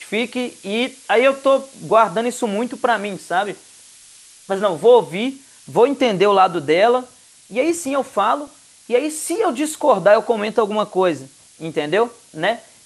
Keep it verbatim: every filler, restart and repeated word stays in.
Fique, e aí eu tô guardando isso muito pra mim, sabe? Mas não, vou ouvir, vou entender o lado dela, e aí sim eu falo, e aí se eu discordar eu comento alguma coisa, entendeu? Né?